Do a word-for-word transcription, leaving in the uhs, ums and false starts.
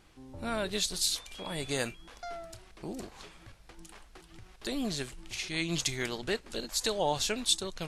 Ah, just let's fly again. Ooh. Things have changed here a little bit, but it's still awesome. It's still